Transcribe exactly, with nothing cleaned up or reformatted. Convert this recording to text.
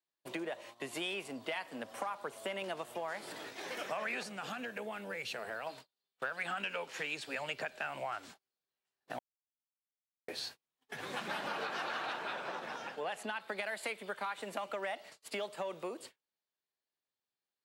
due to disease and death and the proper thinning of a forest? Well, we're using the hundred to one ratio, Harold. For every hundred oak trees, we only cut down one. Now, well, let's not forget our safety precautions, Uncle Red. Steel-toed boots,